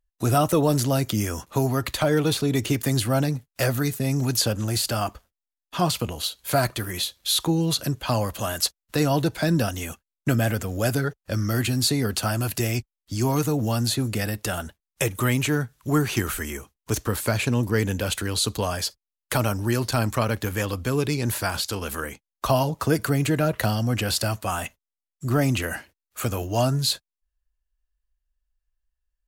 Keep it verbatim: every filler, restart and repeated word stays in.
Without the ones like you, who work tirelessly to keep things running, everything would suddenly stop. Hospitals, factories, schools, and power plants, they all depend on you. No matter the weather, emergency, or time of day, you're the ones who get it done. At Grainger, we're here for you with professional-grade industrial supplies. Count on real-time product availability and fast delivery. Call, click Grainger dot com, or just stop by. Grainger, for the ones